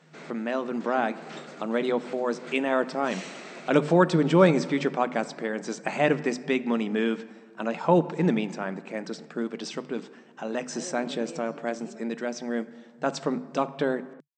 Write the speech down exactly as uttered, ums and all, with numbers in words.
from Melvin Bragg on Radio four's In Our Time. I look forward to enjoying his future podcast appearances ahead of this big money move, and I hope, in the meantime, that Ken doesn't prove a disruptive Alexis Sanchez-style presence in the dressing room. That's from Doctor